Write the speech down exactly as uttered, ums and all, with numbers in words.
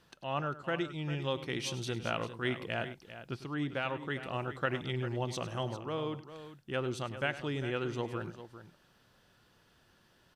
Honor Credit Union locations in Battle Creek at the three Battle Creek Honor Credit Union, one's on Helmer Road, the other's on Beckley, and the other's over in